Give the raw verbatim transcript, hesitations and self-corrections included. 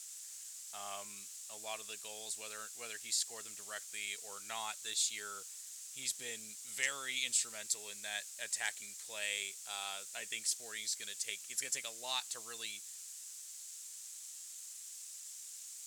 Um, a lot of the goals, whether whether he scored them directly or not this year, he's been very instrumental in that attacking play. Uh, I think Sporting's going to take it's going to take a lot to really